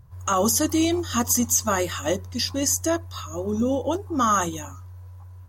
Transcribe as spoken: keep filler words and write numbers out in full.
Außerdem hat sie zwei Halbgeschwister, Paulo und Maja.